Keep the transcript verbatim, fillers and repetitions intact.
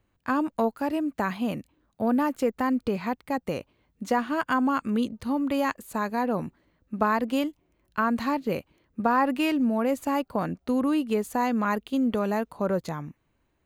ᱟᱢ ᱚᱠᱟᱨᱮᱢ ᱛᱟᱦᱮᱸᱱ ᱚᱱᱟ ᱪᱮᱛᱟᱱ ᱴᱮᱦᱟᱴ ᱠᱟᱛᱮ ᱡᱟᱦᱟᱸ ᱟᱢᱟᱜ ᱢᱤᱫᱫᱷᱚᱢ ᱨᱮᱭᱟᱜ ᱥᱟᱜᱟᱲᱚᱢ ᱵᱟᱨᱜᱮᱞ ᱟᱫᱷᱟᱨ ᱨᱮ ᱵᱟᱨᱜᱮᱞ ᱢᱚᱲᱮ ᱥᱟᱭ ᱠᱷᱚᱱ ᱛᱩᱨᱩᱭ ᱜᱮᱥᱟᱭ ᱢᱟᱨᱠᱤᱱ ᱰᱚᱞᱟᱨ ᱠᱷᱚᱨᱚᱪ ᱟᱢ ᱾